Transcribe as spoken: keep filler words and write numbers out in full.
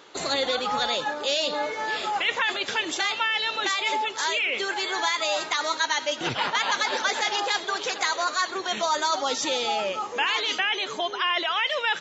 صغير بيكغري ايه بفهمي تخلم شو معلم مشکلتون چیه دور بی رو بره دماغم بگیر من فقط می‌خواستم یکم نوک دماغم رو به بالا باشه بله بله خب الان